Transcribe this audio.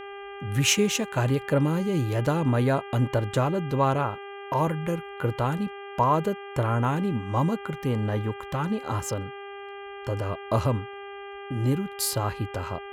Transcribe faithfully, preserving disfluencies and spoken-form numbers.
विशेषकार्यक्रमाय यदा मया अन्तर्जालद्वारा आर्डर् कृतानि पादत्राणानि मम कृते न युक्तानि आसन् तदा अहं निरुत्साहितः।